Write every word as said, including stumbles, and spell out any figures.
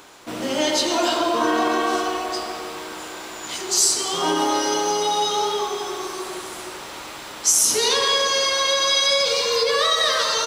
Let your heart and soul sing.